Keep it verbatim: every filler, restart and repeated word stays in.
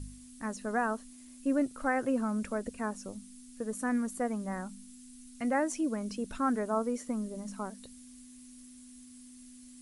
As for Ralph, he went quietly home toward the castle, for the sun was setting now, and as he went he pondered all these things in his heart.